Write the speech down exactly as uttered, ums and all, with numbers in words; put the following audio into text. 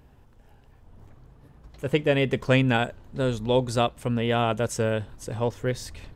I think they need to clean that those logs up from the yard. That's a, it's a health risk.